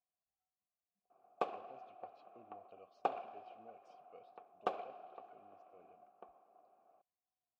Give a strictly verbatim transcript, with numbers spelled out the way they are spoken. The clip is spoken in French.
La base du parti augmente alors significativement avec six postes, dont trois portefeuilles ministériels.